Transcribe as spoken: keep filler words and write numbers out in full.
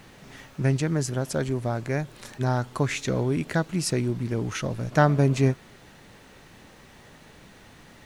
Będziemy zwracać uwagę na kościoły i kaplice jubileuszowe. Tam będzie